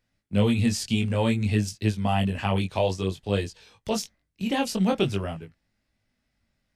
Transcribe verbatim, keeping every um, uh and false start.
knowing his scheme, knowing his his mind and how he calls those plays. Plus, he'd have some weapons around him.